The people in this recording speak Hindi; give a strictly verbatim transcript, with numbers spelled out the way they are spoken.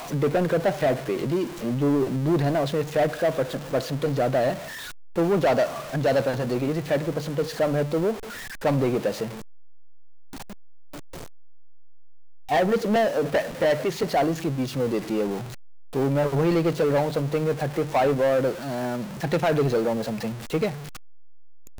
डिपेंड करता है फैट पे। यदि जो दूध है ना उसमें फैट का परसेंटेज ज़्यादा है तो वो ज़्यादा ज़्यादा पैसा देगी, यदि फैट के परसेंटेज कम है तो वो कम देगी पैसे। एवरेज में पैंतीस से चालीस के बीच में देती है वो, तो मैं वही लेके चल रहा हूँ समथिंग थर्टी फाइव और थर्टी फाइव लेके चल रहा हूँ मैं समथिंग, ठीक है।